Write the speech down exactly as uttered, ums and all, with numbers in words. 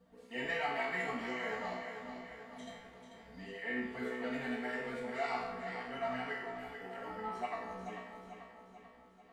¿Quién era mi amigo? Yo era. Ni él pensó que tenía ni medio de seguridad. Yo era mi amigo. Pero que no sabe cómo se